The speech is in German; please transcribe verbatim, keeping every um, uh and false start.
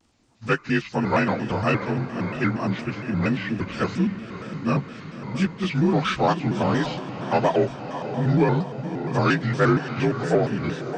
weggehst von reiner Unterhaltung in Anführungsstrichen den Menschen betreffen, ne, gibt es nur noch Schwarz und Weiß, aber auch nur, weil die Welt so geworden ist.